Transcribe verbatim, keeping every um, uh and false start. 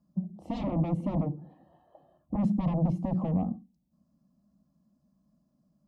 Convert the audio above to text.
cijelu besedu usporedbi stihova.